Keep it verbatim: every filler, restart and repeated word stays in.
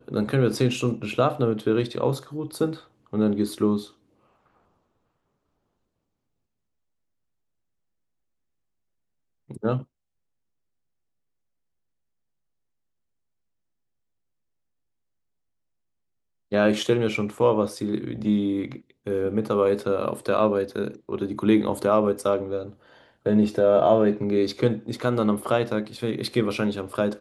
Dann können wir zehn Stunden schlafen, damit wir richtig ausgeruht sind. Und dann geht's los. Ja, ja, ich stelle mir schon vor, was die, die äh, Mitarbeiter auf der Arbeit äh, oder die Kollegen auf der Arbeit sagen werden, wenn ich da arbeiten gehe. Ich könnt, ich kann dann am Freitag, ich, will- ich gehe wahrscheinlich am Freitag.